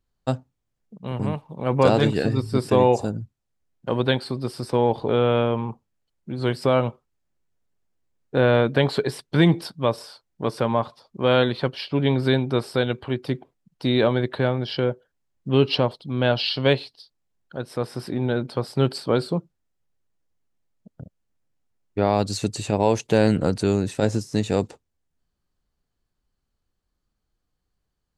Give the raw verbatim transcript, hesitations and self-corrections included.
Mhm. und Aber dadurch denkst du, das ist erhöht er die auch, Zahl. aber denkst du, das ist auch, ähm, wie soll ich sagen, äh, denkst du, es bringt was, was er macht? Weil ich habe Studien gesehen, dass seine Politik die amerikanische Wirtschaft mehr schwächt, als dass es ihnen etwas nützt, weißt du? Ja, das wird sich herausstellen. Also ich weiß jetzt nicht, ob